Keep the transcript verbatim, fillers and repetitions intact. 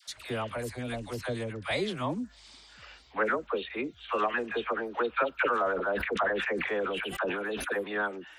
que aparecen en la encuesta del país, ¿no? Bueno, pues sí, solamente son encuestas, pero la verdad es que parece que los españoles premian